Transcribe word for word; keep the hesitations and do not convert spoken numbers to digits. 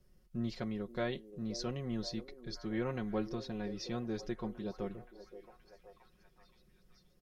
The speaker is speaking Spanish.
Ni Jamiroquai ni Sony Music estuvieron envueltos en la edición de este compilatorio.